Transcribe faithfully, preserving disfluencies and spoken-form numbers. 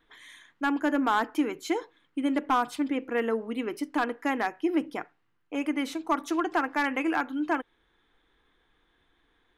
നമുക്കത് മാറ്റി വെച്ച് ഇതിൻ്റെ പാർച്ച്മെൻറ്റ് പേപ്പറെല്ലാം ഊരി വെച്ച് തണുക്കാനാക്കി വെക്കാം. ഏകദേശം കുറച്ചും കൂടി തണുക്കാനുണ്ടെങ്കിൽ അതൊന്നും തണു